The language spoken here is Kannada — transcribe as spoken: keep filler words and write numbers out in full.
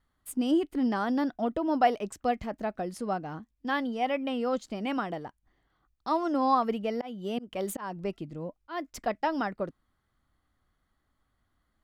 ಸ್ನೇಹಿತ್ರನ್ನ ನನ್ ಆಟೋಮೊಬೈಲ್ ಎಕ್ಸ್ಪರ್ಟ್ ಹತ್ರ ಕಳ್ಸುವಾಗ ನಾನ್ ಎರಡ್ನೇ ಯೋಚ್ನೆನೇ ಮಾಡಲ್ಲ. ಅವ್ನು ಅವ್ರಿಗೆಲ್ಲ ಏನ್ ಕೆಲ್ಸ ಆಗ್ಬೇಕಿದ್ರೂ ಅಚ್ಚ್‌ಕಟ್ಟಾಗ್ ಮಾಡ್ಕೊಡ್ತಾನೆ.